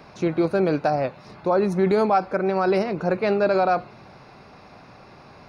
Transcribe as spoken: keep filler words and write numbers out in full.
चींटियों से मिलता है। तो आज इस वीडियो में बात करने वाले हैं घर के अंदर अगर आप